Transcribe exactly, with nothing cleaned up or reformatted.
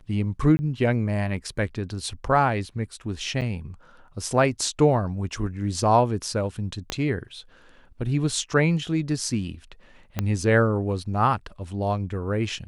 The imprudent young man expected a surprise mixed with shame, a slight storm which would resolve itself into tears. But he was strangely deceived, and his error was not of long duration.